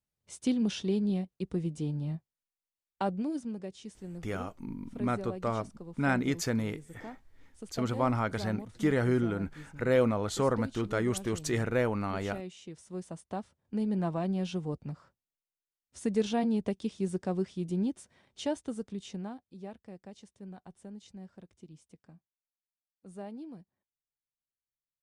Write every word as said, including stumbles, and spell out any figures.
Стиль мышления и поведения. Одну из многочисленных ja mä tota, näen itseni semmoisen vanha-aikaisen kirjahyllyn reunalle, sormet yltää just just siihen reunaan. Ja В содержании таких языковых единиц часто заключена яркая качественно-оценочная характеристика. Зоонимы